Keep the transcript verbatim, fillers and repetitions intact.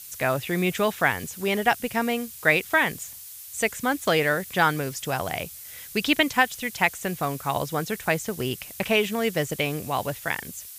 Go through mutual friends. We ended up becoming great friends. Six months later, John moves to L A. We keep in touch through texts and phone calls once or twice a week, occasionally visiting while with friends.